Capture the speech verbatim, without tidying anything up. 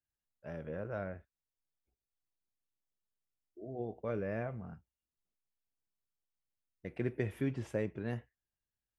É verdade. Pô, qual é, mano? É aquele perfil de sempre, né?